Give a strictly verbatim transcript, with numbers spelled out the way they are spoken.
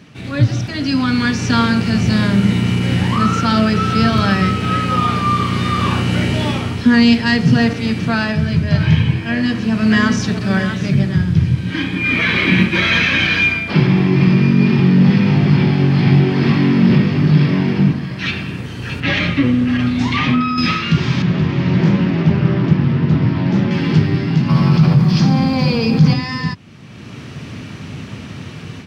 We're just gonna do one more song because um, that's all we feel like. Honey, I'd play for you privately, but I don't know if you have a MasterCard big enough.